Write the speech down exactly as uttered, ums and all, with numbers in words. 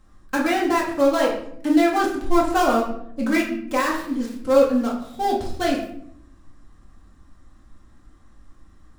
I ran back for a light, and there was the poor fellow, a great gash in his throat, and the whole place